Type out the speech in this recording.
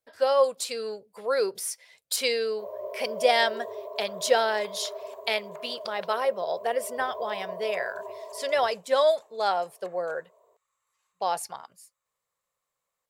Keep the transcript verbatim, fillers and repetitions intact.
Go to groups to condemn and judge and beat my Bible. That is not why I'm there. So, no, I don't love the word boss moms.